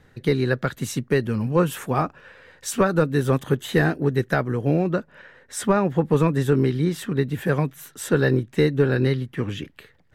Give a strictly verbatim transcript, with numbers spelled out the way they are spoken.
auxquels il a participé de nombreuses fois, soit dans des entretiens ou des tables rondes, soit en proposant des homélies sur les différentes solennités de l'année liturgique.